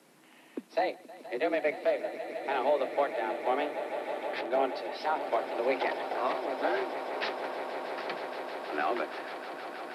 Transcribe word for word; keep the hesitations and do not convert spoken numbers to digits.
Say, you do me a big favor. Kind of hold the fort down for me. I'm going to Southport for the weekend. Oh, what's that? No, but